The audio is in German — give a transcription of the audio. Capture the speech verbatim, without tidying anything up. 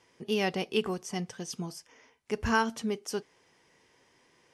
eher der Egozentrismus, gepaart mit so